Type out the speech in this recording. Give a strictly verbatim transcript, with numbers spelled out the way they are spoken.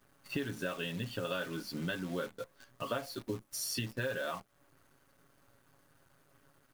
tirza-inek ɣer uzemmal web ɣas ur tessit ara